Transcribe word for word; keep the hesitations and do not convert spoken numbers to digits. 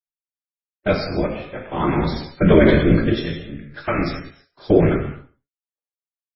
Das Wort Ephanos bedeutet im Griechischen Kranz, Krone.